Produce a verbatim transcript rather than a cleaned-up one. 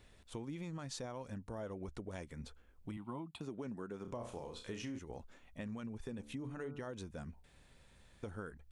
So leaving my saddle and bridle with the wagons, we rode to the windward of the buffaloes, as usual, and when within a few hundred yards of them, the herd,